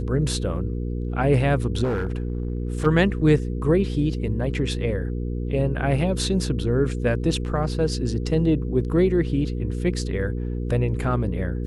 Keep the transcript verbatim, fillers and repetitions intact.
brimstone, I have observed, ferment with great heat in nitrous air, and I have since observed that this process is attended with greater heat in fixed air than in common air.